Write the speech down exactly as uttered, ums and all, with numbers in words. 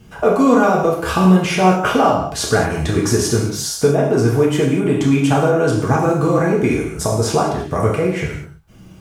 A Ghurab of Karman Shah Club sprang into existence, the members of which alluded to each other as brother Ghurabians on the slightest provocation.